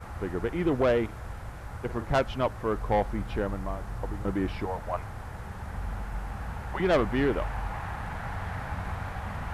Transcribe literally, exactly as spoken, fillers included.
bigger. But either way, if we're catching up for a coffee, Chairman Maz, it's probably going to be a short one. We can have a beer though.